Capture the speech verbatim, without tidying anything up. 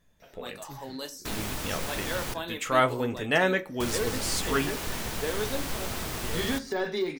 point. Like a holist. You know, like, the, the traveling dynamic was, was straight. There was a, you just said the